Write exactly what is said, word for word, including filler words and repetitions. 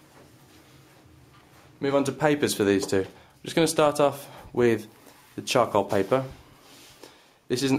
Move on to papers for these two. I'm just going to start off with the charcoal paper. This is an